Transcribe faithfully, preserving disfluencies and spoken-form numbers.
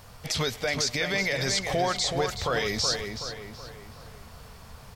with thanksgiving and his courts with praise.